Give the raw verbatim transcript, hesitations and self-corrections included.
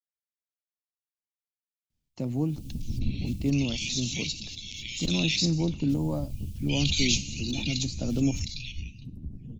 ده فولت ميتين وعشرين فولت. ميتين وعشرين فولت اللي هو الوان فيز اللي احنا بنستخدمه في